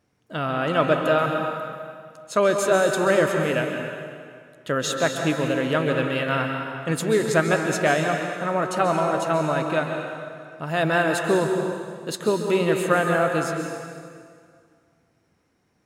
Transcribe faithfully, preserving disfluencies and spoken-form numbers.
Uh, you know, but uh, so it's uh, it's rare for me to to respect people that are younger than me, and uh, and it's weird because I met this guy, you know, and I want to tell him, I want to tell him like, uh, oh, hey man, it's cool, it's cool being your friend, you know, because